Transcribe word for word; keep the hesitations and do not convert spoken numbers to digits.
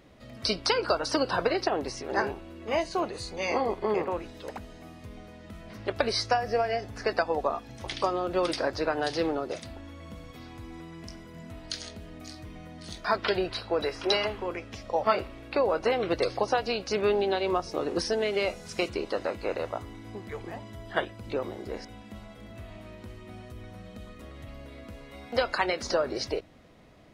ちっちゃいからすぐ食べれちゃうんですよね。ね、そうですね。ペロリと。やっぱり下味はねつけた方が他の料理と味が馴染むので。薄力粉ですね。薄力粉。はい。今日は全部で小さじいちぶんになりますので薄めでつけていただければ。両面？はい、両面です。では加熱調理して。